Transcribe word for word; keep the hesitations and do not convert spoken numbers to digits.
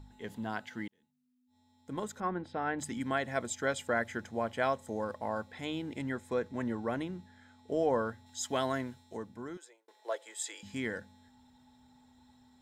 if not treated. The most common signs that you might have a stress fracture to watch out for are pain in your foot when you're running, or swelling or bruising like you see here.